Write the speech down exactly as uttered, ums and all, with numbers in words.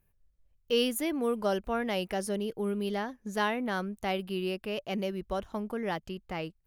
এই যে মোৰ গল্পৰ নায়িকাজনী উৰ্মিলা যাৰ নাম তাইৰ গিৰীয়েকে এনে বিপদসংকুল ৰাতি তাইক